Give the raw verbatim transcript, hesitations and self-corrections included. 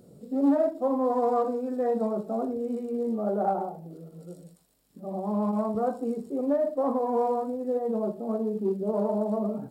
Dine tomori le nostali malade, non baptissime tomori le nostali di